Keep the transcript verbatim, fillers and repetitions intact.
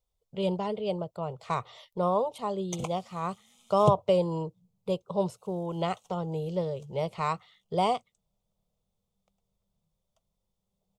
เรียนบ้านเรียนมาก่อนค่ะ น้องชาลีนะคะ ก็เป็นเด็กโฮมสคูล ณ ตอนนี้เลยนะคะ และ